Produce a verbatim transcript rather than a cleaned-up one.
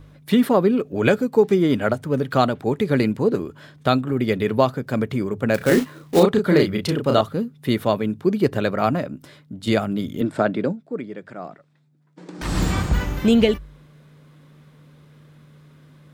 ஃபீஃபாவில் உலகக்கோப்பையை நடத்துவதற்கான போட்டிகளின் போது தங்களுடைய நிர்வாக கமிட்டி உறுப்பினர்கள் ஓட்டுகளை வெற்றிருப்பதாக ஃபீஃபாவின் புதிய தலைவரான ஜியான்னி இன்ஃபான்டினோ கூறியிருக்கிறார். நீங்கள்